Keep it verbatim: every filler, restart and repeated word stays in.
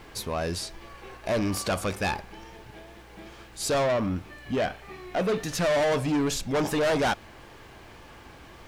was and stuff like that. So um yeah, I'd like to tell all of you one thing I got.